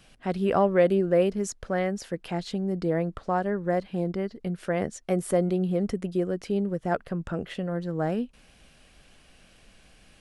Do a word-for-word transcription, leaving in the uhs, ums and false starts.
Had he already laid his plans for catching the daring plotter red-handed in France and sending him to the guillotine without compunction or delay?